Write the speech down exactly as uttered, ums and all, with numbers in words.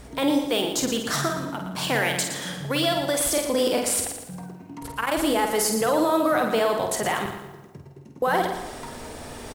anything to become a parent realistically expect. I V F is no longer available to them. What?